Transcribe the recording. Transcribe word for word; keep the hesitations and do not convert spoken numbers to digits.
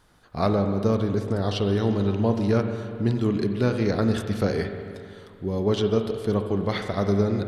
على مدار الاثني عشر يوما الماضية منذ الإبلاغ عن اختفائه. ووجدت فرق البحث عددا